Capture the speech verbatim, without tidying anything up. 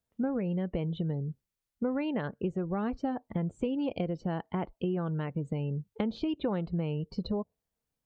Marina Benjamin. Marina is a writer and senior editor at Aeon magazine, and she joined me to talk